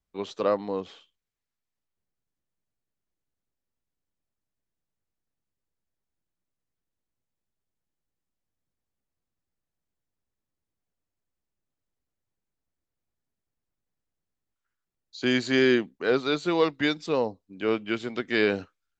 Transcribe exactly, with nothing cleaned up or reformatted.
Los tramos. Sí, sí, es, es igual pienso. Yo, yo siento que